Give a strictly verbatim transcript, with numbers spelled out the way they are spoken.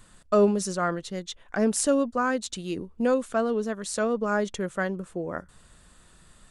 "Oh, Missus Armitage, I am so obliged to you. No fellow was ever so obliged to a friend before."